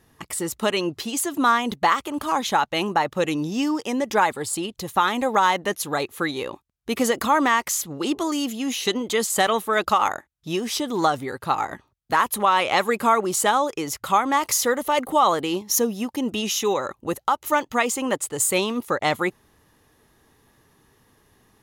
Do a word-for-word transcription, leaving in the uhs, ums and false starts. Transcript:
is putting peace of mind back in car shopping by putting you in the driver's seat to find a ride that's right for you. Because at CarMax, we believe you shouldn't just settle for a car. You should love your car. That's why every car we sell is CarMax certified quality, so you can be sure with upfront pricing that's the same for every